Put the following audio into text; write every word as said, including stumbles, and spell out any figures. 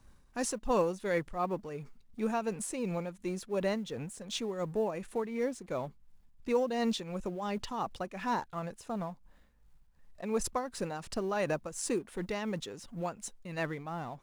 I suppose, very probably, you haven't seen one of these wood engines since you were a boy forty years ago. The old engine with a wide top like a hat on its funnel, and with sparks enough to light up a suit for damages once in every mile.